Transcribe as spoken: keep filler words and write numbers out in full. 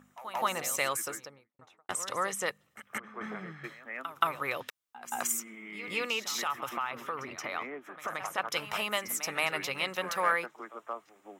point of sale system you can trust, or is it a real P O S? You need Shopify for retail. From accepting payments to managing inventory,